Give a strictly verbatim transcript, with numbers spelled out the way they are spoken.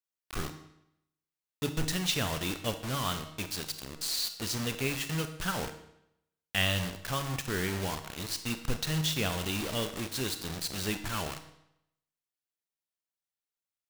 Proof. The potentiality of non-existence is a negation of power, and contrariwise, the potentiality of existence is a power.